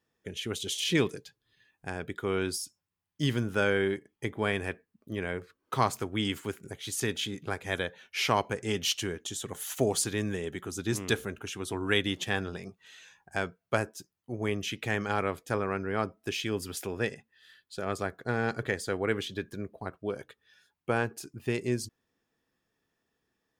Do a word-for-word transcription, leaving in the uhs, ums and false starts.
and she was just shielded uh, because even though Egwene had, you know, cast the weave with, like she said, she like had a sharper edge to it to sort of force it in there because it is mm. different because she was already channeling. Uh, but when she came out of Tel'aran'rhiod, the shields were still there. So I was like, uh, okay, so whatever she did didn't quite work. But there is